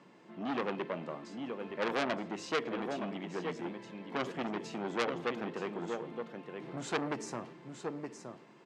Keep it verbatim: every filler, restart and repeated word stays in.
ni leur indépendance. Elle rompt avec des siècles de médecine individualisée, construit une médecine aux ordres d'autres intérêts que le soi. Nous sommes médecins, nous sommes médecins.